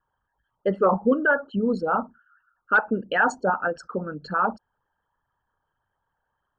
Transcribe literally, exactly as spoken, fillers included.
Etwa hundert User hatten erster als Kommentar